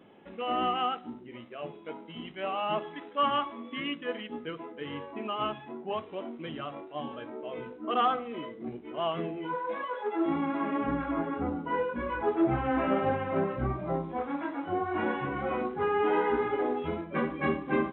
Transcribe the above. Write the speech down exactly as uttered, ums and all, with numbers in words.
Ir jauka dzīve Āfrikā, tīģeri tev spēcinās, kokos smējās palvetang, orangutang.